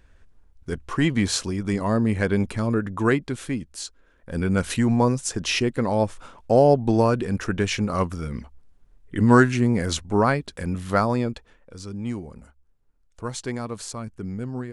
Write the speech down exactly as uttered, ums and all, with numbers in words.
That previously the army had encountered great defeats, and in a few months had shaken off all blood and tradition of them, emerging as bright and valiant as a new one, thrusting out of sight the memory